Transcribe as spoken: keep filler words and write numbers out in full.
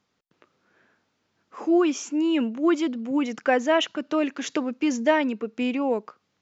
хуй с ним будет будет казашка только чтобы пизда не поперек